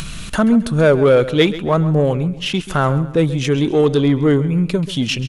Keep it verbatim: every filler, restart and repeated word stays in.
Coming to her work late one morning, she found the usually orderly room in confusion.